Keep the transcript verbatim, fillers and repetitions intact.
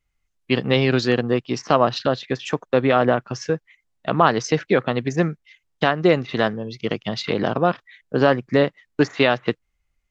bir nehir üzerindeki savaşla açıkçası çok da bir alakası e, maalesef ki yok. Hani bizim kendi endişelenmemiz gereken şeyler var. Özellikle dış siyaset